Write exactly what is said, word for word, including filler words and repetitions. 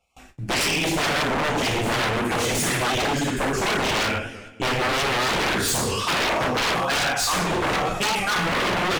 They started working for her because she said I used it for trivia in one of her letters. So I don't know about that. Some people have